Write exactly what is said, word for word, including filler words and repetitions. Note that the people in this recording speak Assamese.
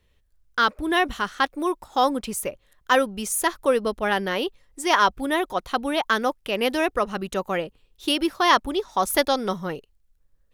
আপোনাৰ ভাষাত মোৰ খং উঠিছে আৰু বিশ্বাস কৰিব পৰা নাই যে আপোনাৰ কথাবোৰে আনক কেনেদৰে প্ৰভাৱিত কৰে সেই বিষয়ে আপুনি সচেতন নহয়।